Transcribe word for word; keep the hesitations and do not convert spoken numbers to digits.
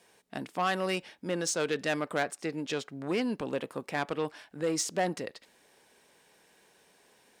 And finally, Minnesota Democrats didn't just win political capital, they spent it.